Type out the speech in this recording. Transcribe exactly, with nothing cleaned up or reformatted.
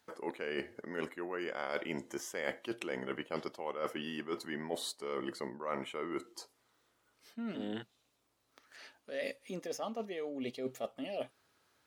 okej, okay, Milky Way är inte säkert längre. Vi kan inte ta det här för givet. Vi måste liksom branscha ut. Hmm. Det är intressant att vi har olika uppfattningar.